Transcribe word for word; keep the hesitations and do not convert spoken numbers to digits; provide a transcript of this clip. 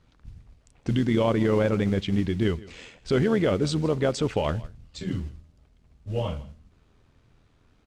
to do the audio editing that you need to do. So here we go. This is what I've got so far. Two, one.